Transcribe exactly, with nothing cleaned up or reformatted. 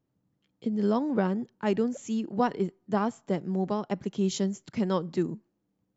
in the long run I don't see what it does that mobile applications cannot do